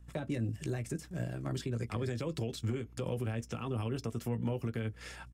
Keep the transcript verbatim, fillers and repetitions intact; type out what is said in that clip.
K P N lijkt het. Uh, maar misschien dat ik... Nou, we zijn zo trots, we, de overheid, de aandeelhouders, dat het voor mogelijke